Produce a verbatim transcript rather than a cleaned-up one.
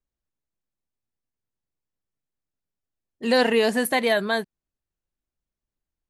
Los ríos estarían más,